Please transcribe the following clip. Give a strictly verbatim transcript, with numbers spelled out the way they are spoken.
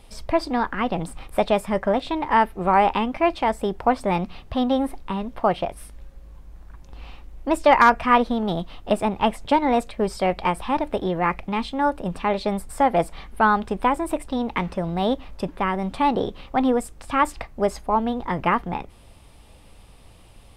personal items such as her collection of Royal Anchor Chelsea porcelain, paintings, and portraits. Mister al-Kadhimi is an ex-journalist who served as head of the Iraq National Intelligence Service from two thousand sixteen until May two thousand twenty, when he was tasked with forming a government.